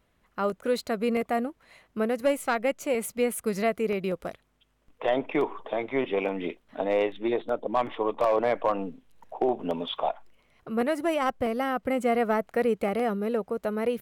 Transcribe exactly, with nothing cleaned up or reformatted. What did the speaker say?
આ ઉત્કૃષ્ટ અભિનેતાનું. મનોજભાઈ, સ્વાગત છે એસબીએસ ગુજરાતી રેડિયો પર. થેન્ક યુ થેન્ક યુ જેલમજી, અને એસબીએસના તમામ શ્રોતાઓને પણ ખૂબ નમસ્કાર. મનોજભાઈ, આ પહેલાં આપણે જ્યારે વાત કરી ત્યારે અમે લોકો તમારી